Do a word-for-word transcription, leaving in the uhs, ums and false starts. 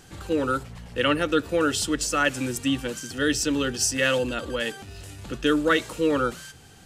corner. They don't have their corners switch sides in this defense. It's very similar to Seattle in that way. But their right corner